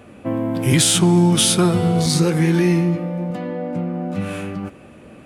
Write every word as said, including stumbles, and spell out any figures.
Ісуса завели